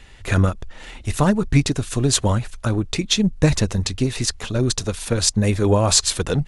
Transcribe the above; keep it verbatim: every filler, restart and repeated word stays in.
Come up. If I were Peter the Fuller's wife, I would teach him better than to give his clothes to the first knave who asks for them.